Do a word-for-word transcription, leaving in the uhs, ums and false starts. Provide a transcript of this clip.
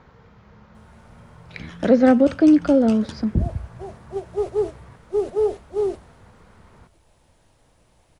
Разработка Николауса.